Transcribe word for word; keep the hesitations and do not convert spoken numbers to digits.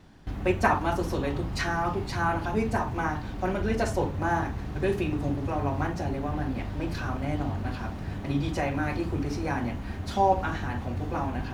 ไปจับมาสดๆเลยทุกเช้าทุกเช้านะคะที่จับมาเพราะมันเลยจะสดมากแล้วด้วยฝีมือของพวกเราเรามั่นใจเลยว่ามันเนี่ยไม่คาวแน่นอนนะครับอันนี้ดีใจมากที่คุณพิชยาเนี่ยชอบอาหารของพวกเรานะครับ